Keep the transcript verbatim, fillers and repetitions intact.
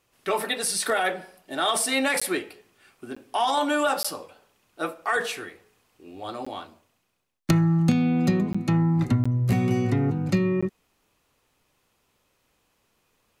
Don't forget to subscribe, and I'll see you next week with an all-new episode of Archery one oh one.